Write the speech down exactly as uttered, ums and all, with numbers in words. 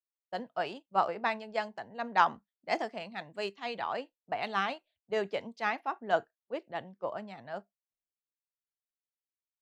Tỉnh ủy và Ủy ban Nhân dân tỉnh Lâm Đồng để thực hiện hành vi thay đổi, bẻ lái, điều chỉnh trái pháp luật quyết định của nhà nước.